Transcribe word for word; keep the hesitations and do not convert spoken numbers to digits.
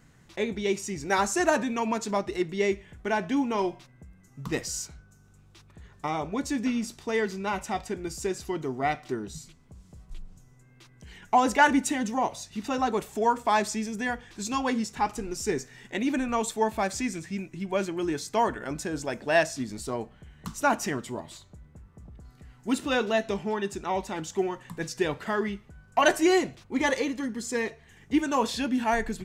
A B A season. Now, I said I didn't know much about the A B A, but I do know this. Um, which of these players is not top ten assists for the Raptors? Oh, it's got to be Terrence Ross. He played like, what, four or five seasons there? There's no way he's top ten in assists. And even in those four or five seasons, he, he wasn't really a starter until his, like, last season. So, it's not Terrence Ross. Which player led the Hornets in all-time scoring? That's Dale Curry. Oh, that's the end. We got an eighty-three percent. Even though it should be higher because we